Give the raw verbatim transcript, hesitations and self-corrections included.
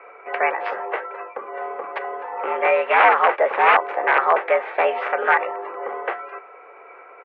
Printer. And there you go. I hope this helps, and I hope this saves some money.